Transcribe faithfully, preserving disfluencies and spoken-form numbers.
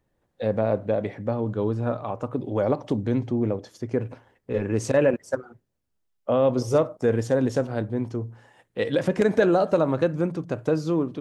آه، بقى بقى بيحبها واتجوزها اعتقد، وعلاقته ببنته لو تفتكر الرساله اللي سابها. اه بالظبط، الرساله اللي سابها لبنته. آه، لا فاكر انت اللقطه لما كانت بنته بتبتزه